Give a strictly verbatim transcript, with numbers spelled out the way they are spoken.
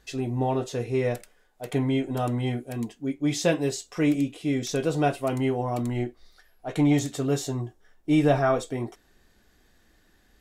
actually monitor here. I can mute and unmute, and we, we sent this pre-E Q, so it doesn't matter if I mute or unmute. I can use it to listen either how it's being